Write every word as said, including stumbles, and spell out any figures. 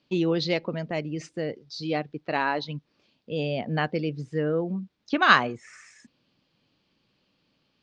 e hoje é comentarista de arbitragem, eh, na televisão. Que mais?